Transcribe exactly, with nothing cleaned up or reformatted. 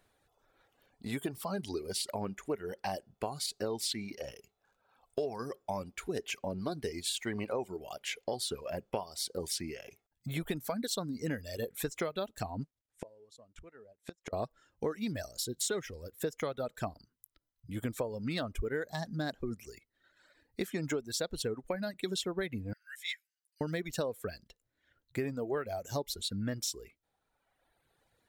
You can find Lewis on Twitter at Boss L C A, or on Twitch on Mondays streaming Overwatch, also at Boss L C A. You can find us on the internet at fifth draw dot com, follow us on Twitter at fifth draw, or email us at social at fifth draw dot com. You can follow me on Twitter at Matt Hoadley. If you enjoyed this episode, why not give us a rating and a review, or maybe tell a friend. Getting the word out helps us immensely.